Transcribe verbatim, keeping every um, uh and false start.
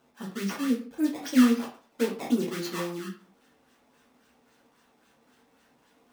박은수 폴 타지는 꼭 이루지요.